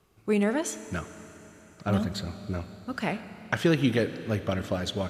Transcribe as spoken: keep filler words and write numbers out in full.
Were you nervous? No. I don't no? think so, no. Okay. I feel like you get, like, butterflies walking